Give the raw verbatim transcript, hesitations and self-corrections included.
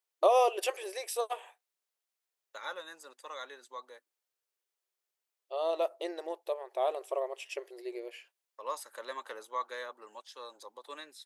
اه الشامبيونز ليج صح. تعالى ننزل نتفرج عليه الاسبوع الجاي. اه لا ان موت طبعا، تعالى نتفرج على ماتش الشامبيونز ليج يا باشا. خلاص اكلمك الاسبوع الجاي قبل الماتش نظبطه وننزل.